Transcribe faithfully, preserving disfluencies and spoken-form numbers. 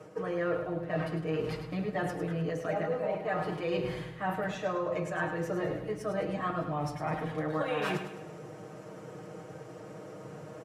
layout O P E B to date. Maybe that's what we need, is like an O P E B to date, have her show exactly so that, so that you haven't lost track of where we're at.